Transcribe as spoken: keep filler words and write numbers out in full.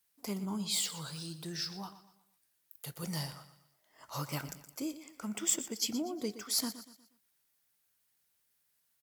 tellement il sourit de joie, de bonheur. Regardez comme tout ce petit monde est tout simple.